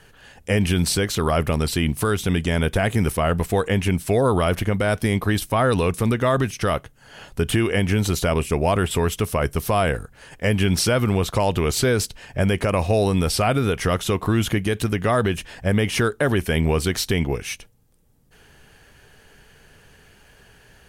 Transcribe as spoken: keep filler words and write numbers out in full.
Engine six arrived on the scene first and began attacking the fire before Engine four arrived to combat the increased fire load from the garbage truck. The two engines established a water source to fight the fire. Engine seven was called to assist, and they cut a hole in the side of the truck so crews could get to the garbage and make sure everything was extinguished.